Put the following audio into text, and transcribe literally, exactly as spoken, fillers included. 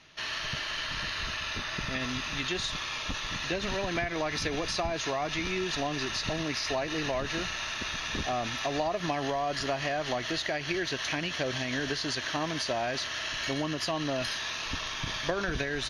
And you just, it doesn't really matter, like I said, what size rod you use, as long as it's only slightly larger. Um, a lot of my rods that I have, like this guy here, is a tiny coat hanger. This is a common size. The one that's on the burner there's